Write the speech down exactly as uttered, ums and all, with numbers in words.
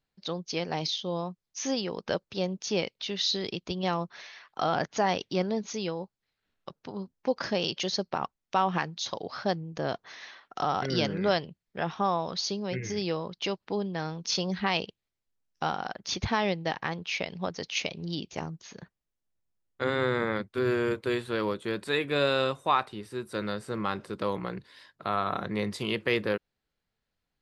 总结来说，自由的边界就是一定要，呃，在言论自由，呃不不可以就是包包含仇恨的，呃，言嗯论，然后行为自嗯由就不能侵害，呃，其他人的安全或者权益这样子。嗯，对对对，所以我觉得这个话题是真的是蛮值得我们呃年轻一辈的